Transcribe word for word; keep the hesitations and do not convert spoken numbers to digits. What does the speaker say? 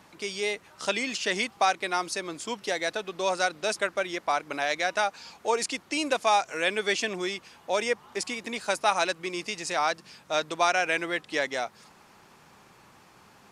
कि ये खलील शहीद पार्क के नाम से मंसूब किया गया था, तो दो हज़ार दस पर ये पार्क बनाया गया था और इसकी तीन दफ़ा रेनोवेशन हुई और ये इसकी इतनी खस्ता हालत भी नहीं थी जिसे आज दोबारा रेनोवेट किया गया।